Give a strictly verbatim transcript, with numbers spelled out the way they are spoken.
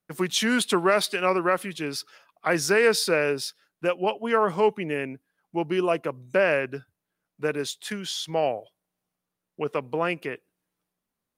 if we choose to rest in other refuges, Isaiah says that what we are hoping in will be like a bed that is too small with a blanket